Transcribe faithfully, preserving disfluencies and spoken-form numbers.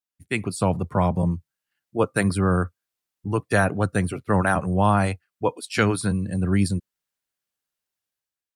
you think would solve the problem, what things were looked at, what things were thrown out and why, what was chosen and the reason.